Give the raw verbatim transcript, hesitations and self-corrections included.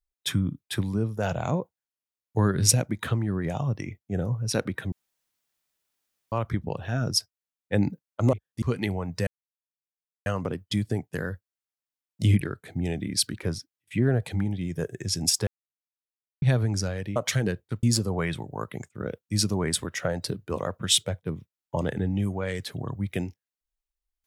to to live that out? Or has that become your reality? You know, has that become a lot of people? It has. And I'm not putting anyone down, but I do think they're your communities, because if you're in a community that is instead have anxiety, not trying to, these are the ways we're working through it. These are the ways we're trying to build our perspective on it in a new way to where we can